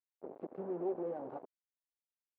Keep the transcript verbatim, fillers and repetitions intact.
พี่มีลูกหรือยังครับ